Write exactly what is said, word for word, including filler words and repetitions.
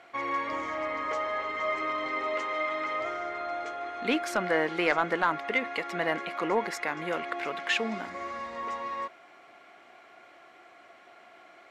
Liksom det levande lantbruket med den ekologiska mjölkproduktionen.